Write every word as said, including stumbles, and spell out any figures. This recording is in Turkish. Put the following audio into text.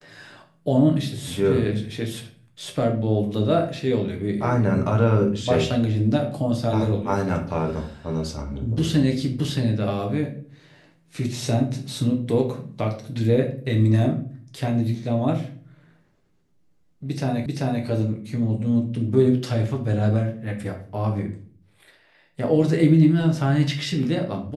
Onun işte sü- Diyorum. e, şey sü- Super Bowl'da da şey oluyor, bir Aynen ara e, şey. başlangıcında konserler Ah, oluyor. aynen pardon. Ana sahne Bu doğru. seneki bu senede abi fifty Cent, Snoop Dogg, doktor Dre, Eminem, Kendrick Lamar, bir tane bir tane kadın kim olduğunu unuttum. Böyle bir tayfa beraber rap yap abi. Ya orada Eminem'in sahneye çıkışı bile lan